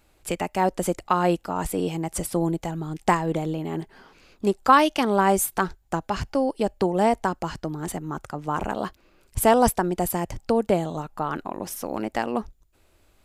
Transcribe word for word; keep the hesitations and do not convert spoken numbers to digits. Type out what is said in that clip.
sitä käyttäisit aikaa siihen, että se suunnitelma on täydellinen, niin kaikenlaista tapahtuu ja tulee tapahtumaan sen matkan varrella. Sellaista, mitä sä et todellakaan ollut suunnitellut.